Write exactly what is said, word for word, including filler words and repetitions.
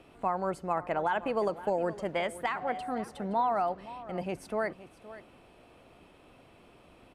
Farmers Market. A lot of people look forward to this. That returns tomorrow in the historic